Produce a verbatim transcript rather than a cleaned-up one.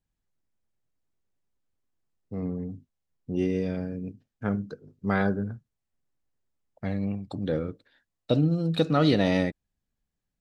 Ừ. Vì ờ, không, mà khoan cũng được, tính kết nối vậy nè.